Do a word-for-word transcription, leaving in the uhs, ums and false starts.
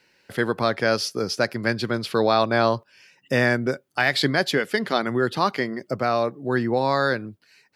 favorite podcast, the Stacking Benjamins, for a while now. And I actually met you at FinCon and we were talking about where you are and